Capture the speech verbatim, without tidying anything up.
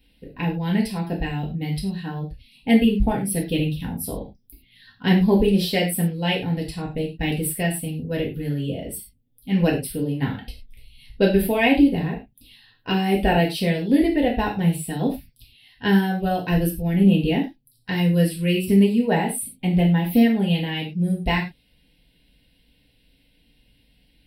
I want to talk about mental health and the importance of getting counsel. I'm hoping to shed some light on the topic by discussing what it really is and what it's really not. But before I do that, I thought I'd share a little bit about myself. Uh, well, I was born in India. I was raised in the U S, and then my family and I moved back